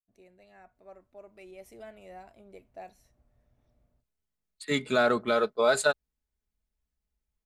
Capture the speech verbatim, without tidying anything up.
tienden a, por, por belleza y vanidad, inyectarse. Sí, claro, claro, todas esas